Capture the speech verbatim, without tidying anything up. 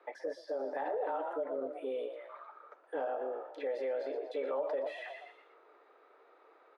Axis, so that output will be um, your zero G voltage.